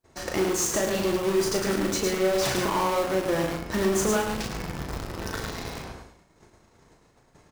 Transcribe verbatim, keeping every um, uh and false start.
and studied and used different materials from all over the peninsula.